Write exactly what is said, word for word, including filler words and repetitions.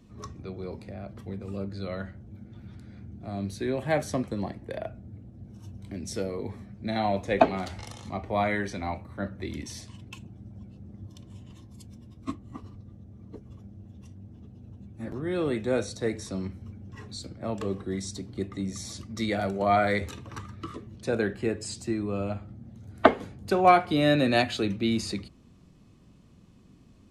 the wheel cap where the lugs are. Um, so you'll have something like that. And so now I'll take my, my pliers and I'll crimp these. It really does take some, some elbow grease to get these D I Y tether kits to, uh, to lock in and actually be secure.